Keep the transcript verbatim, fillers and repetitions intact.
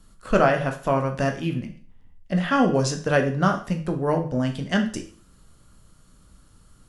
could I have thought of that evening? And how was it that I did not think the world blank and empty?